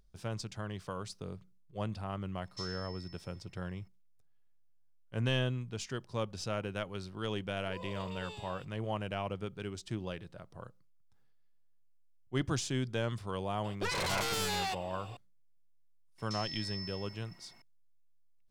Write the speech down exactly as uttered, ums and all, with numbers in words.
defense attorney first. The one time in my career I was a defense attorney. And then the strip club decided that was a really bad idea on their part, and they wanted out of it, but it was too late at that part. We pursued them for allowing this to happen in their bar, for not using diligence.